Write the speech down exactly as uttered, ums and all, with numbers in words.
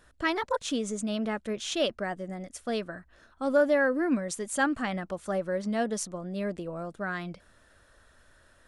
Pineapple cheese is named after its shape rather than its flavor, although there are rumors that some pineapple flavor is noticeable near the oiled rind.